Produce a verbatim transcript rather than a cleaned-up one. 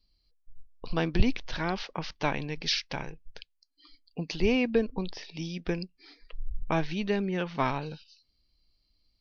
Und mein Blick traf auf deine Gestalt, und Leben und Lieben war wieder mir Wahl.